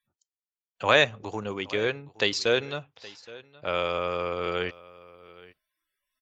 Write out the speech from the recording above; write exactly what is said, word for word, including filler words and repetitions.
Ouais, Groenewegen, Tyson, euh,